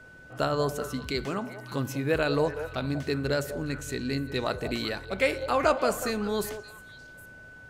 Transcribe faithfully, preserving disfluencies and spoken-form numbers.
Así que bueno, considéralo, también tendrás una excelente batería. Ok, ahora pasemos